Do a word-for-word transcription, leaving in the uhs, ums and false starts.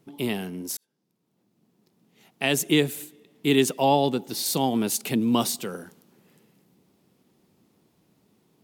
ends, as if it is all that the psalmist can muster.